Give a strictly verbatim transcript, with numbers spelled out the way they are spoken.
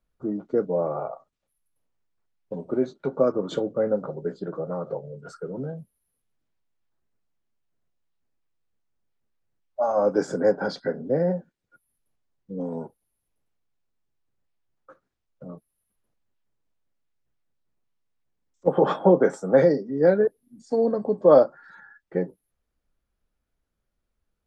くいけば、このクレジットカードの紹介なんかもできるかなと思うんですけどね。ああですね、確かにね。うん。そうですね。やれそうなことは結